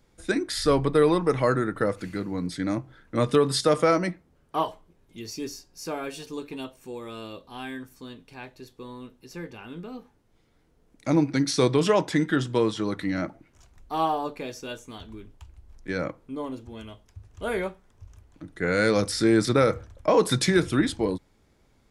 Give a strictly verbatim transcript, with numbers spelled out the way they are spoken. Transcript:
I think so, but they're a little bit harder to craft the good ones, you know? You want to throw the stuff at me? Oh, yes, yes. Sorry, I was just looking up for uh, iron, flint, cactus bone. Is there a diamond bow? I don't think so. Those are all Tinker's bows you're looking at. Oh, okay, so that's not good. Yeah. No one is bueno. There you go. Okay, let's see. Is it a... Oh, it's a tier three spoils.